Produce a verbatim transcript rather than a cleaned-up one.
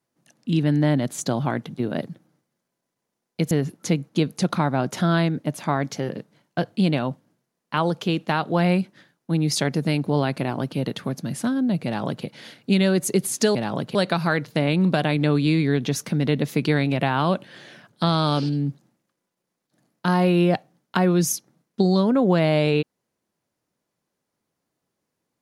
even then it's still hard to do it. It's a, to give, to carve out time. It's hard to, uh, you know, allocate that way. When you start to think, well, I could allocate it towards my son, I could allocate, you know, it's, it's still allocate like a hard thing, but I know you, you're just committed to figuring it out. Um, I, I was blown away